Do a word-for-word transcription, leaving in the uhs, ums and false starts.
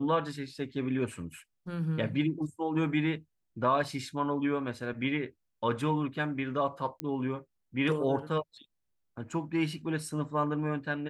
onlarca çeşit çekebiliyorsunuz. Hı hı. Ya biri uzun oluyor, biri daha şişman oluyor. Mesela biri acı olurken biri daha tatlı oluyor. Biri Doğru. orta. Yani çok değişik böyle sınıflandırma yöntemleri